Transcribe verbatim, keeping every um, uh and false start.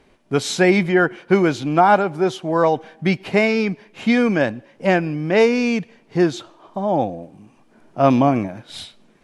The Savior, who is not of this world, became human and made His home among us.